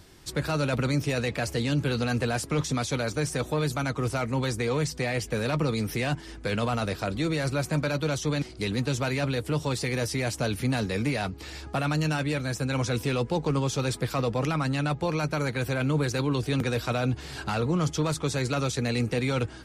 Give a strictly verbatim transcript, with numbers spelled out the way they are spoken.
Despejado en la provincia de Castellón, pero durante las próximas horas de este jueves van a cruzar nubes de oeste a este de la provincia, pero no van a dejar lluvias. Las temperaturas suben y el viento es variable, flojo y seguirá así hasta el final del día. Para mañana viernes tendremos el cielo poco nuboso despejado por la mañana. Por la tarde crecerán nubes de evolución que dejarán algunos chubascos aislados en el interior